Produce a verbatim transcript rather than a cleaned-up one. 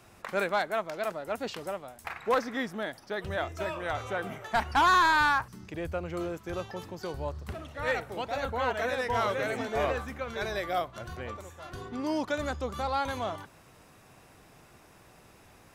Agora vai, agora vai, agora vai, agora fechou, agora vai. Português, man, check me out, check me out, check me out. Queria estar no Jogo da Estrela, conto com seu voto. Ei, pô, bota no cara, cara é legal, cara é maneiro. Cara é legal. Nu, cadê minha touca? Tá lá, né, mano?